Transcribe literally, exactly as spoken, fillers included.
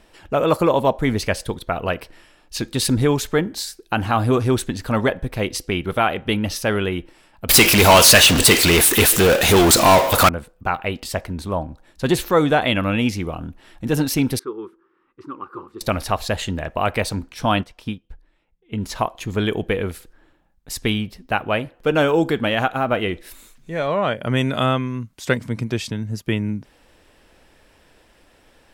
Like, like a lot of our previous guests talked about, like so just some hill sprints and how hill, hill sprints kind of replicate speed without it being necessarily a particularly hard session, particularly if, if the hills are kind of about eight seconds long. So just throw that in on an easy run. It doesn't seem to sort of, it's not like, oh, I've just done a tough session there, but I guess I'm trying to keep in touch with a little bit of speed that way. But no, all good, mate. How, how about you? Yeah, all right. I mean, um, strength and conditioning has been